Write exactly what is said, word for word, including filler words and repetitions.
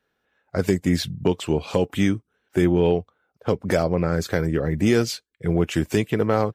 I think these books will help you. They will help galvanize kind of your ideas and what you're thinking about.